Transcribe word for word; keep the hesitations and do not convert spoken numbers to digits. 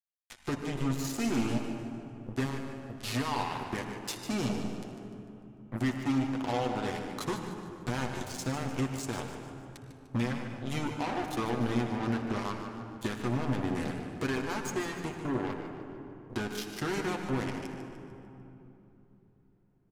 But do you see that jar, that tea, received all of that cooked by the sun itself? Now, you also may want to drop just a woman in there. But as I said before, the straight up way